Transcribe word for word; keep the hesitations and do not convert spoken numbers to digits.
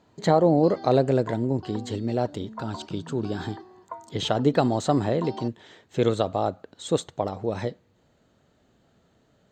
چاروں اور الگ الگ رنگوں کی جھلملاتی کانچ کی چوڑیاں ہیں۔ یہ شادی کا موسم ہے لیکن فیروز آباد سست پڑا ہوا ہے۔